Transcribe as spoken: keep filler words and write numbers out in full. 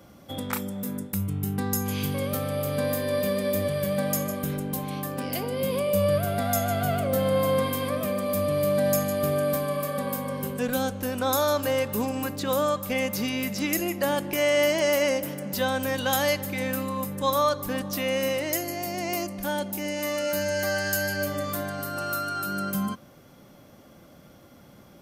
रत्ना में घूम चोखे झिझिर डाके जान लाए के पथ चे थाके